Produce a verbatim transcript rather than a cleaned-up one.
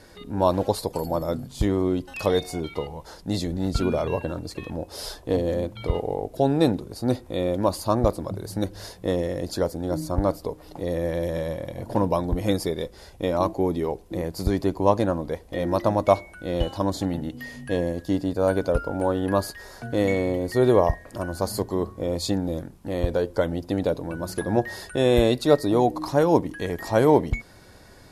まあ残すところまだじゅういっかげつとにじゅうににちぐらいあるわけなんですけども、えー、っと今年度ですね、えー、まあさんがつまでですね、えー、いちがつにがつさんがつと、えー、この番組編成で、えー、アークオーディオ、えー、続いていくわけなので、えー、またまた、えー、楽しみに、えー、聞いていただけたらと思います。えー、それではあの早速、えー、新年、えー、だいいっかいめ行ってみたいと思いますけども、えー、いちがつようか火曜日、えー、火曜日